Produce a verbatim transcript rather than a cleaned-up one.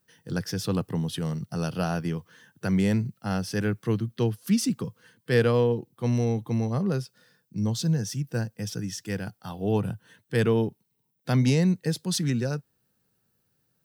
el acceso a la promoción, a la radio, también a hacer el producto físico. Pero como, como hablas, no se necesita esa disquera ahora, pero también es posibilidad